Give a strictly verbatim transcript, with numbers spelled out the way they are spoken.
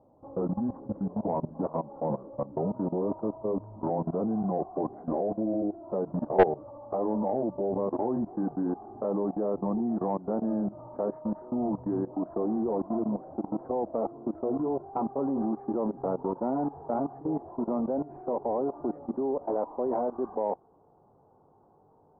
لیستی با هم دیگه همخوان هستن با اون روایت هست از راندن ناپاکی ها و بدیها، ترانه ها و باورهایی که به بلاگردانی، راندن چشم شور، گره‌گشایی، آجیل مشت‌گشا، بخت‌گشایی و امثال اینجور چیزا می‌پردازند و همچنین سوزاندن شاخه‌های خشکیده و علف‌های هرز باغ